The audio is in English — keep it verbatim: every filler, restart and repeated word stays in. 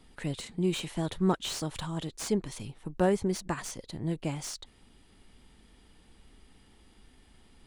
secret, Lucia felt much soft-hearted sympathy for both Miss Bassett and her guest.